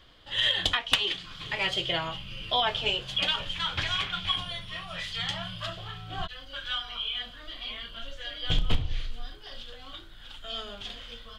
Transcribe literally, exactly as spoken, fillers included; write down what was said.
I can't. I gotta take it off. Oh, I can't. Get off, get off, get off the phone and do it, Dad. Just put it on the end. Um,